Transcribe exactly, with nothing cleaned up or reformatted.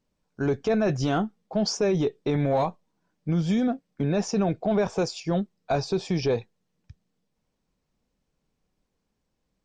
Le Canadien, Conseil et moi, nous eûmes une assez longue conversation à ce sujet.